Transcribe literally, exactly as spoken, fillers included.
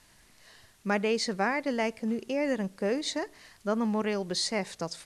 Maar deze waarden lijken nu eerder een keuze dan een moreel besef dat